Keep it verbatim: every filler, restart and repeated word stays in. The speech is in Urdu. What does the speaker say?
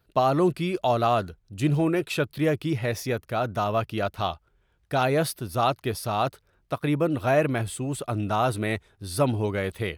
پالوں کی اولاد جنہوں نے کشتریہ کی حیثیت کا دعویٰ کیا تھا، کائستھ ذات کے ساتھ تقریباً غیر محسوس انداز میں ضم ہو گئے تھے۔